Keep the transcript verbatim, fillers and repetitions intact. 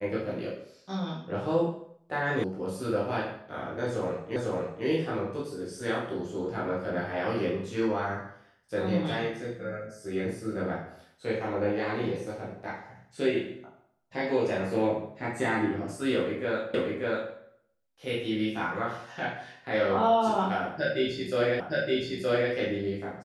一个朋友，嗯然后大概你读博士的话，啊、那种那种，因为他们不只是要读书，他们可能还要研究啊，整天在嗯这个实验室的嘛，所以他们的压力也是很大。所以他跟我讲说，他家里哦是有一个有一个 K T V 房啊，还有哦。呃特地去做一个特地去做一个 K T V 房。